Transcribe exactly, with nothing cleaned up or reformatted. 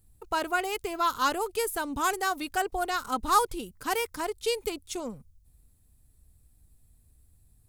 પરવડે તેવા આરોગ્ય સંભાળના વિકલ્પોના અભાવથી ખરેખર ચિંતિત છું.